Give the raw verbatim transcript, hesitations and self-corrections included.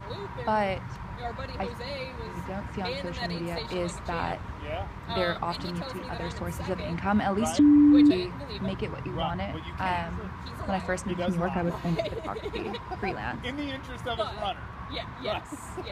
But I, we don't see on social media is that there often needs to be other sources of income, at least to make it what you want it. Um, when I first moved to New York, I was going to photography freelance. In the interest of a runner. Yeah, yes.